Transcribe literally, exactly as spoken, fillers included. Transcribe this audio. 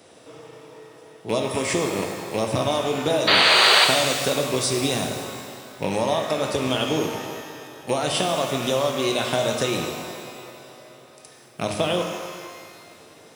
والخشوع وفراغ البال حال التلبس بها ومراقبة المعبود. وأشار في الجواب إلى حالتين: ارفعوا